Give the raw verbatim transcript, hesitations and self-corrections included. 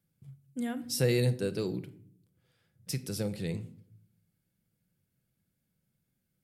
Ja. Säger inte ett ord. Tittar sig omkring.